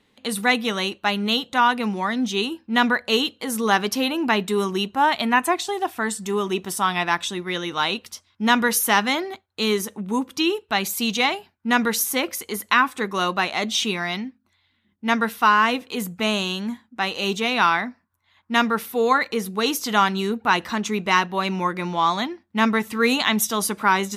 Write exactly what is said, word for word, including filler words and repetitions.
is Regulate by Nate Dogg and Warren G. Number eight is Levitating by Dua Lipa, and that's actually the first Dua Lipa song I've actually really liked. Number seven is Whoopty by C J. Number six is Afterglow by Ed Sheeran. Number five is Bang by A J R. Number four is Wasted on You by country bad boy Morgan Wallen. Number three, I'm Still Surprised